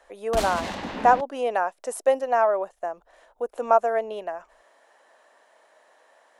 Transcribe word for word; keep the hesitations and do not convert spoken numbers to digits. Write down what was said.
For you and I. That will be enough to spend an hour with them, with the mother and Nina.